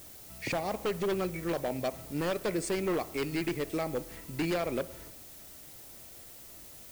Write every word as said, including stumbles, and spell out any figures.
sharp എഡ്ജുകൾ നൽകിയിട്ടുള്ള bumper, നേർത്ത ഡിസൈനിലുള്ള L E D ഹെഡ്ലാമ്പും D R എല്ലും